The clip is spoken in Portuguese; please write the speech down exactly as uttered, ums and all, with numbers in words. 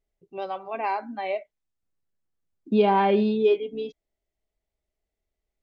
meu namorado na época. E aí ele me